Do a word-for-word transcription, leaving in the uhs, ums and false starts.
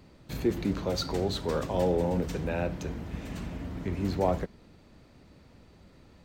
fifty plus goal scorer all alone at the net, and he's walking